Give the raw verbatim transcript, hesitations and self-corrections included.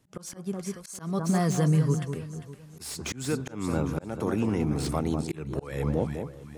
prosadit v samotné zemi hudby. S Giuseppem Venatorinem zvaným Il Boemo